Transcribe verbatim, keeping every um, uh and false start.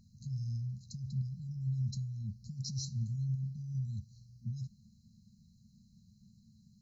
uh, talked about entering into a purchase and agreement with